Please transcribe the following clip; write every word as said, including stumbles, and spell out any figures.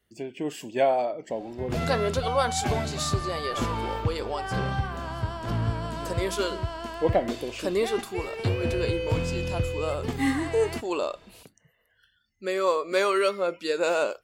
就就暑假找工作的。我感觉这个乱吃东西事件也是我，我也忘记了，肯定是，我感觉都是，肯定是吐了，因为这个 emoji 它除了吐了，没有没有任何别的